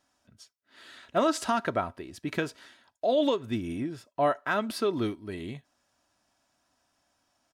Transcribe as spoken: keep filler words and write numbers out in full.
Now let's talk about these, because all of these are absolutely